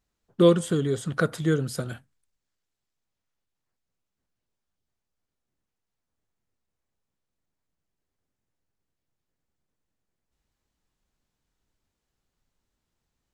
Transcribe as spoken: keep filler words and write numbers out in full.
Doğru söylüyorsun. Katılıyorum sana.